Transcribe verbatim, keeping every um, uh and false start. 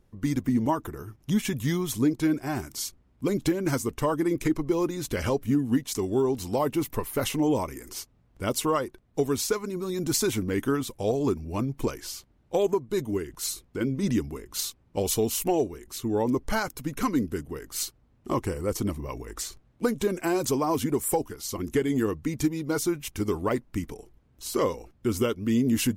B two B marketer, you should use LinkedIn ads. LinkedIn has the targeting capabilities to help you reach the world's largest professional audience. That's right. Over seventy million decision makers all in one place. All the big wigs, then medium wigs. Also small wigs who are on the path to becoming big wigs. Okay, that's enough about wigs. LinkedIn ads allows you to focus on getting your B two B message to the right people. So, does that mean you should